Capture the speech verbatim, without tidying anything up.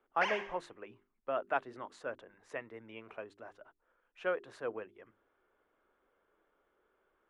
I may possibly, but that is not certain, send in the enclosed letter. Show it to Sir William.